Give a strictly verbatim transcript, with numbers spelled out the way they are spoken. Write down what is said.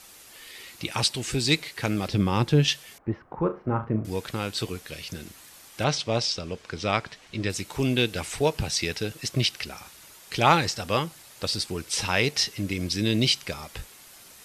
Die Astrophysik kann mathematisch bis kurz nach dem Urknall zurückrechnen. Das, was, salopp gesagt, in der Sekunde davor passierte, ist nicht klar. Klar ist aber, dass es wohl Zeit in dem Sinne nicht gab.